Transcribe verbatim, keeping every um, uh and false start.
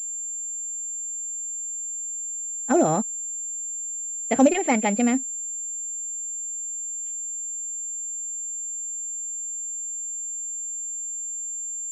อ้าวเหรอ? แต่เขาไม่ได้เป็นแฟนกันใช่ไหม?